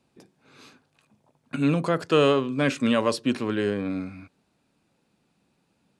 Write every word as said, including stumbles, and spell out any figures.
Ну, как-то, знаешь, меня воспитывали